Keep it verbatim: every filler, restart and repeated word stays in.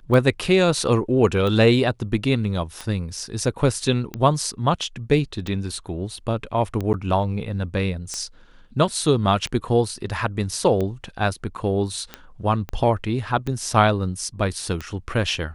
Whether chaos or order lay at the beginning of things is a question once much debated in the schools, but afterward long in abeyance, not so much because it had been solved as because one party had been silenced by social pressure.